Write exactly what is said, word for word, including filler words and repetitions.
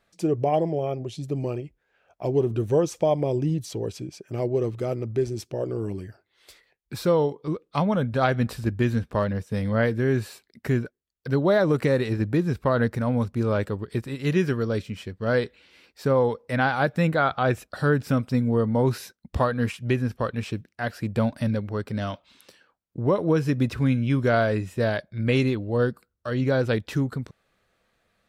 to the bottom line, which is the money. I would have diversified my lead sources, and I would have gotten a business partner earlier. So I want to dive into the business partner thing, right? There's, because the way I look at it is a business partner can almost be like a, it, it is a relationship, right? So, and I, I think I, I heard something where most partners, business partnerships actually don't end up working out. What was it between you guys that made it work? Are you guys like two complete?